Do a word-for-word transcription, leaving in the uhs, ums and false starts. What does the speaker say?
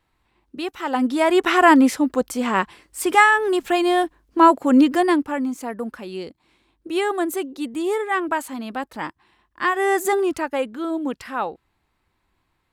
बे फालांगियारि भारानि सम्पथिहा सिगांनिफ्रायनो मावख'नि गोनां फार्निचार दंखायो, बेयो मोनसे गिदिर रां बासायनाय बाथ्रा आरो जोंनि थाखाय गोमोथाव।